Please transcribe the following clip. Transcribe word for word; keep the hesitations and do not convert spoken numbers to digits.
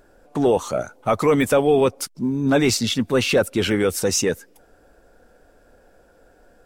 Плохо. А кроме того, вот на лестничной площадке живет сосед.